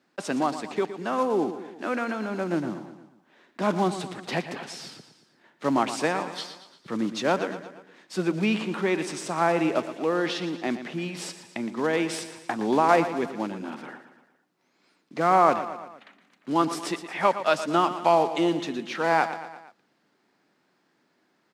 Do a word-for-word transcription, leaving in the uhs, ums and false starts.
and wants to kill. No, no, no, no, no, no, no, no. God wants to protect us from ourselves, from each other, so that we can create a society of flourishing and peace and grace and life with one another. God wants to help us not fall into the trap